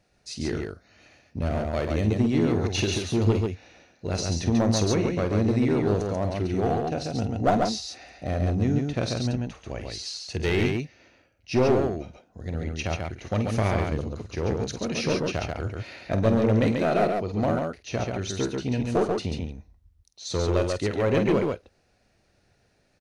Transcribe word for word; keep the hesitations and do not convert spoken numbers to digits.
this year. Now, by the end of the year, which is really less than two months away, by the end of the year, we'll have gone through the Old Testament once and the New Testament twice. Today, Job. We're going to read chapter twenty-five of the book of Job. It's quite a short chapter. And then we're going to make that up with Mark chapters thirteen and fourteen. So let's get right into it.